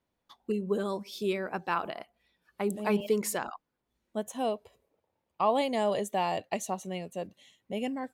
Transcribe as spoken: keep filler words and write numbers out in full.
we will hear about it. I, I, mean, I think so. Let's hope. All I know is that I saw something that said Meghan Markle